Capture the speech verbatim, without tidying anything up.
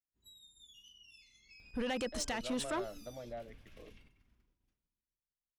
Who did I get the statues from? Dá uma olhada aqui, pô.